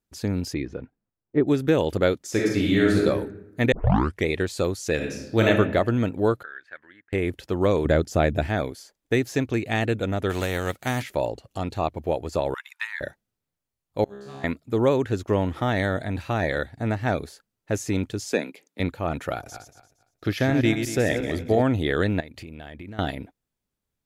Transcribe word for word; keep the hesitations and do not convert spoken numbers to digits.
monsoon season. It was built about sixty years ago, and a decade or so since, whenever government workers have repaved the road outside the house, they've simply added another layer of asphalt on top of what was already there. Over time, the road has grown higher and higher, and the house has seemed to sink in contrast. Kushandeep Singh was born here in nineteen ninety-nine.